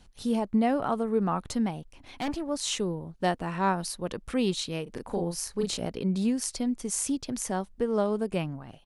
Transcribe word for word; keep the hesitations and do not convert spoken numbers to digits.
He had no other remark to make, and he was sure that the house would appreciate the cause which had induced him to seat himself below the gangway.